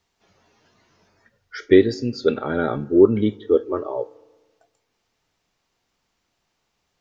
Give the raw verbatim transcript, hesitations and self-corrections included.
Spätestens wenn einer am Boden liegt, hört man auf.